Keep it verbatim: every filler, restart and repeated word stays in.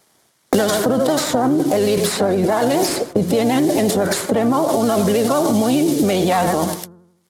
Los frutos son elipsoidales y tienen en su extremo un ombligo muy mellado.